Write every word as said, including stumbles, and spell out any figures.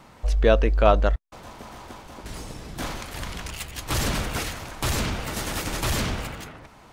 Пятый кадр.